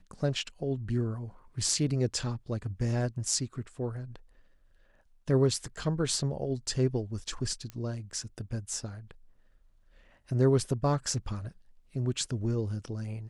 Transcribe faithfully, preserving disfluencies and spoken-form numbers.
clenched old bureau, receding atop like a bad and secret forehead. There was the cumbersome old table with twisted legs at the bedside. And there was the box upon it, in which the will had lain.